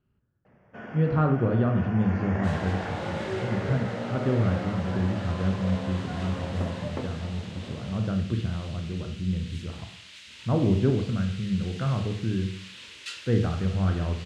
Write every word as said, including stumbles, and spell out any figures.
因为他如果要邀你去面试的话，你就去考虑，你看他丢回来之后，你就可以去查这家公司怎么样好不好，怎么样，然后提出来，然后只要你不想要的话，你就婉拒面试就好。然后我觉得我是蛮幸运的，我刚好都是被打电话邀请，